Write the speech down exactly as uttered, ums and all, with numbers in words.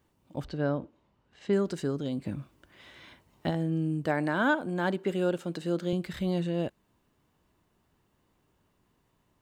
Oftewel, veel te veel drinken. En daarna, na die periode van te veel drinken, gingen ze